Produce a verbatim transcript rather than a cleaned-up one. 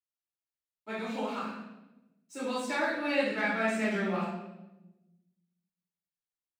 Like a lot. So we'll start with Rabbi Sandra Watt.